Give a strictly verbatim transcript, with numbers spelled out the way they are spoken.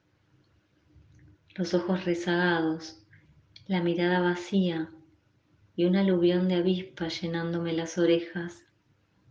los ojos rezagados, la mirada vacía y un aluvión de avispas llenándome las orejas.